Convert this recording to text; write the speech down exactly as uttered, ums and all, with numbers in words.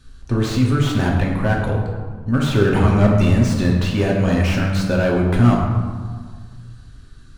The receiver snapped and crackled. Mercer had hung up the instant he had my assurance that I would come.